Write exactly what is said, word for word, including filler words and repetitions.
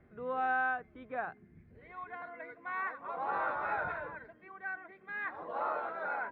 dua, tiga. Liu Darul Hikmah.